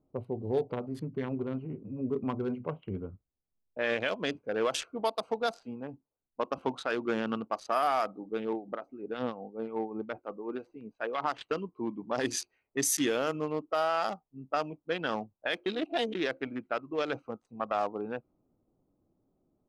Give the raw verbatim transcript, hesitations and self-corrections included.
Botafogo voltar a desempenhar um grande, um, uma grande partida. É, realmente, cara, eu acho que o Botafogo é assim, né? O Botafogo saiu ganhando ano passado, ganhou o Brasileirão, ganhou o Libertadores, assim, saiu arrastando tudo, mas esse ano não tá, não tá muito bem, não. É aquele, aquele ditado do elefante em cima da árvore, né?